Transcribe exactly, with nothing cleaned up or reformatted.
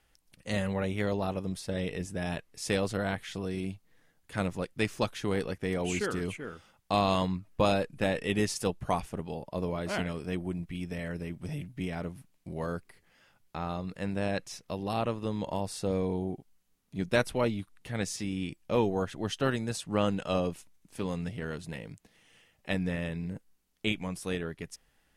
And what I hear a lot of them say is that sales are actually kind of like, they fluctuate like they always sure, do. Sure, sure. Um, but that it is still profitable. Otherwise, All you know, right. they wouldn't be there. They, they'd be out of work. Um, and that a lot of them also, you know, that's why you kind of see, oh, we're we're starting this run of fill in the hero's name. And then eight months later it gets,